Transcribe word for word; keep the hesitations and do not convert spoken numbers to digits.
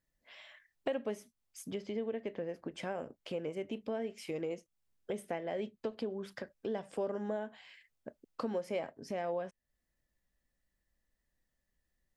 Pero pues yo estoy segura que tú has escuchado que en ese tipo de adicciones está el adicto que busca la forma como sea, o sea, o